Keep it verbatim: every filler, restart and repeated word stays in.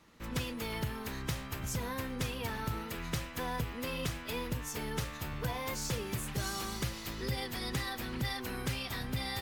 Me new, turn me on, put me into where she's gone, living out a memory I never